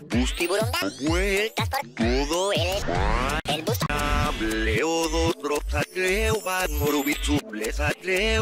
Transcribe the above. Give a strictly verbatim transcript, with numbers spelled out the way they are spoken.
Bustiburón da vueltas por todo el el bus. Leo dos drops, leo van morubitsu, blesa, leo.